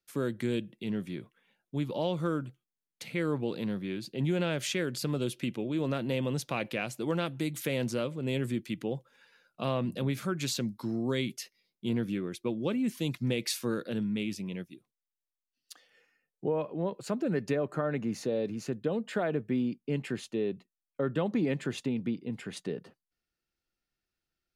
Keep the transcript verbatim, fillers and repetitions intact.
for a good interview. We've all heard terrible interviews, and you and I have shared some of those people we will not name on this podcast that we're not big fans of when they interview people. Um, and we've heard just some great interviewers. But what do you think makes for an amazing interview? Well, well, something that Dale Carnegie said, he said, don't try to be interested, or don't be interesting, be interested.